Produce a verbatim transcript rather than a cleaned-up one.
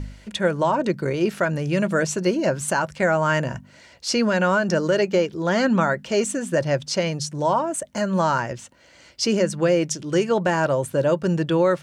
her law degree from the University of South Carolina. She went on to litigate landmark cases that have changed laws and lives. She has waged legal battles that opened the door